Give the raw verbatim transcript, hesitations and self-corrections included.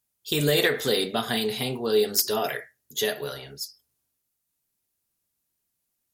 He later played behind Hank Williams' daughter, Jet Williams.